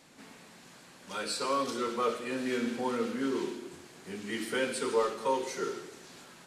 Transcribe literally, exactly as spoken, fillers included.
My songs are about the Indian point of view in defense of our culture,